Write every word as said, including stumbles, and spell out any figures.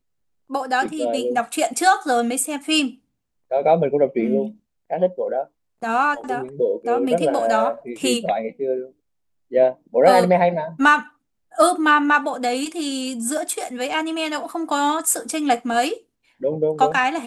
Bộ đó Tuyệt thì vời định luôn. đọc truyện trước rồi mới xem phim. Có có mình cũng đọc Ừ. truyện luôn, khá thích bộ đó. Đó, Một trong đó. những bộ Đó kiểu mình rất thích là bộ đó. huyền huyền Thì thoại ngày xưa luôn. Dạ, bộ đó ừ anime hay mà. mà ừ mà mà bộ đấy thì giữa truyện với anime nó cũng không có sự chênh lệch mấy. Đúng đúng Có đúng. cái là